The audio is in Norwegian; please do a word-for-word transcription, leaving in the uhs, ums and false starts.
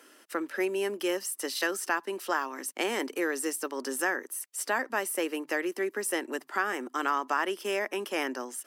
From premium gifts to show-stopping flowers and irresistible desserts, start by saving thirty-three percent with Prime on all body care and candles.